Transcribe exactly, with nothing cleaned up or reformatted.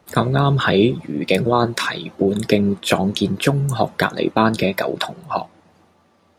咁啱喺愉景灣堤畔徑撞見中學隔離班嘅舊同學